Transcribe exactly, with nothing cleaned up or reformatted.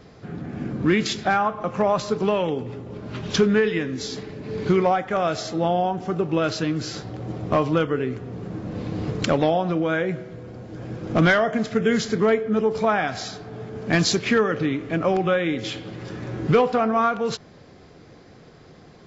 reached out across the globe to millions who, like us, long for the blessings of liberty. Along the way, Americans produced the great middle class and security in old age, built unrivaled